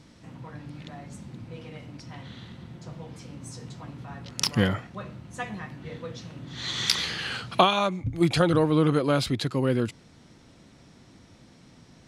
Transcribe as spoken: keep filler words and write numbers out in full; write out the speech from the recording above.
quarter, and you guys making it intent to hold teams to twenty-five. Yeah. What second half you did? What changed? Um, we turned it over a little bit less. We took away their